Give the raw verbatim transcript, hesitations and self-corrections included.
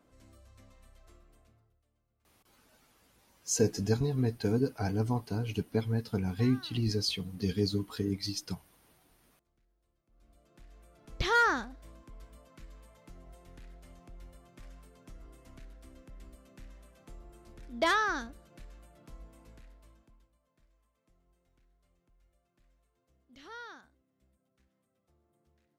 Cette dernière méthode a l'avantage de permettre la réutilisation des réseaux préexistants. Ta Da Dha